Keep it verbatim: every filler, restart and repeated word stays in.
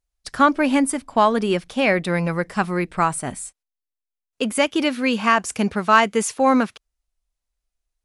comprehensive quality of care during a recovery process. Executive rehabs can provide this form of